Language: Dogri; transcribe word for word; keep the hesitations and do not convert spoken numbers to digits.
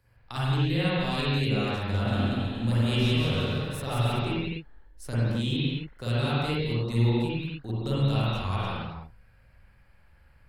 अहिल्याबाई दी राजधानी महेश्वर साहित्यक, संगीत, कला ते औद्योगिक उद्यम दा थाह्र हा।